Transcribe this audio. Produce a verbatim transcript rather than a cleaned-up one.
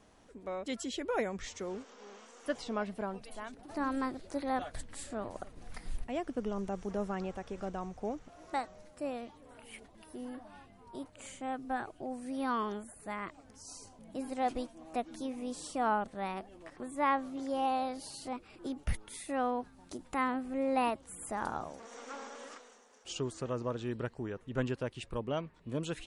bo dzieci się boją pszczół. Co trzymasz w rączce? Domek dla pszczół. A jak wygląda budowanie takiego domku? Patyczki i trzeba uwiązać i zrobić taki wisiorek. Zawieszę i pszczółki tam wlecą. Pszczół coraz bardziej brakuje. I będzie to jakiś problem? Wiem, że w